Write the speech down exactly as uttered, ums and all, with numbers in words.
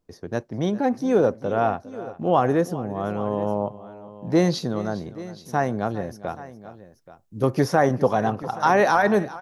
ですよ。だって民間企業だったら、もうあれですもん、あの、電子の何サインがあるじゃないですか。ドキュサインとかなんか、あれ、ああいうの